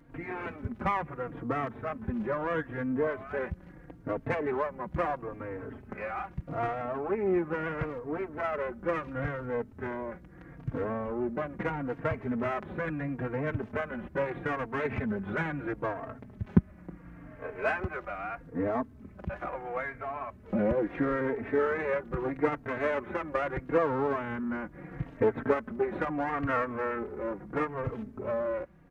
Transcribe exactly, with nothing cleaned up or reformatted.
feeling confidence about something, George, and just uh, I'll tell you what my problem is. Yeah? Uh, we've, uh, we've got a governor that uh, uh, we've been kind of thinking about sending to the Independence Day celebration at Zanzibar. Zanzibar? Yeah. That's a hell of a ways off. Uh, sure, sure is, but we got to have somebody go, and uh, it's got to be someone of, uh, of government. Uh,